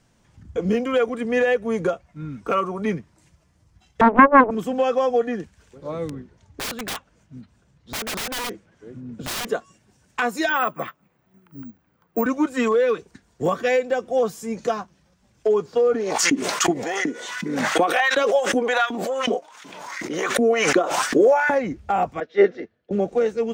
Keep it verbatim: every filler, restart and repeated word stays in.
Mindu ya kuti mira ekuiga mm. kana kuti kudini musumo wake wako dini wawi zita asi hapa mm. uri kuti wewe wakaenda kosika authority to ban mm. wakaenda kokumbira mvumo yekuiga why apa chete kumwe kwese